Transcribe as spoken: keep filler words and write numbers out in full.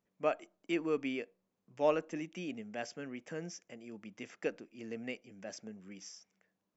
but it will be volatility in investment returns and it will be difficult to eliminate investment risk